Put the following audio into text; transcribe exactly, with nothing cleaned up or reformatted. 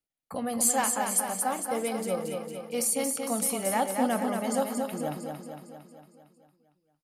Començar a destacar de ben jove, essent considerat una promesa futura.